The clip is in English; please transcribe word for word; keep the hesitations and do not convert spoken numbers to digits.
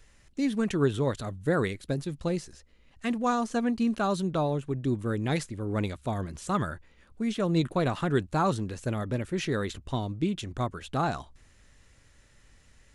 These winter resorts are very expensive places, and while seventeen thousand dollars would do very nicely for running a farm in summer, we shall need quite a hundred thousand to send our beneficiaries to Palm Beach in proper style.